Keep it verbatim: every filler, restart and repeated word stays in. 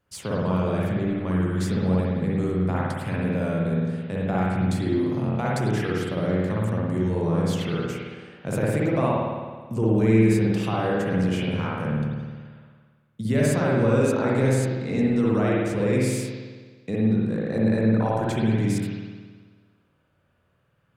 throughout my life, and even my recent one in moving back to Canada and, and back into uh, back to the church that I come from, Beulah Alliance Church. As I think about the way this entire transition happened, yes, I was, I guess, in the right place, in and, and opportunities